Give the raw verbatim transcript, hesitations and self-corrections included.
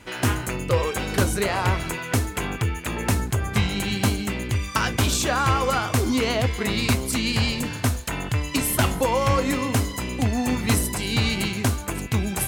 Только зря ты обещала мне прийти и с собою увезти в ту